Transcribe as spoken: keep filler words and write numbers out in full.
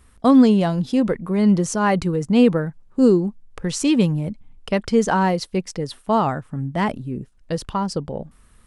Only young Hubert grinned aside to his neighbor, who, perceiving it, kept his eyes fixed as far from that youth as possible.